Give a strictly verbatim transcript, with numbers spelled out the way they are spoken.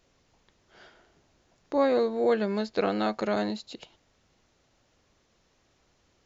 павел воля мы страна крайностей